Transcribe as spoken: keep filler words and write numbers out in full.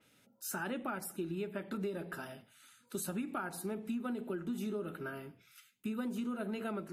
सारे पार्ट्स के लिए फैक्टर दे रखा है, तो सभी पार्ट्स में P one equal to zero रखना है। पी वन जीरो रखने का मतलब